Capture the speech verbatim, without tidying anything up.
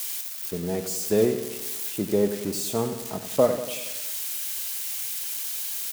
The next day he gave his son a perch.